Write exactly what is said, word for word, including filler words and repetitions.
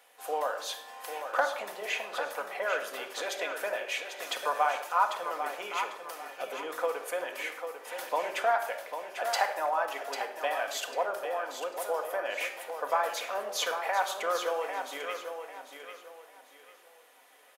Floors. Floors. Prep conditions Prep and prepares the existing finish to provide optimum adhesion of the new coated finish. Bonatraffic, a technologically advanced waterborne wood floor finish, provides unsurpassed durability and beauty.